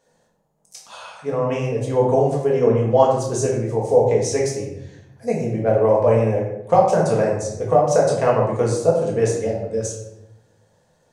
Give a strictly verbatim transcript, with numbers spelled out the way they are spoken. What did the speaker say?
you know what I mean, if you were going for video and you wanted specifically for four K sixty, I think you'd be better off buying a crop sensor lens, a crop sensor camera, because that's what you're basically getting with this.